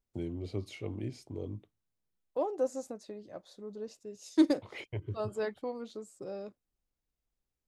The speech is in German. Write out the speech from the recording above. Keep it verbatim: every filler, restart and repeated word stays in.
nehmen. Das hört sich am ehesten an. Und das ist natürlich absolut richtig. Das Okay. war ein sehr komisches, äh,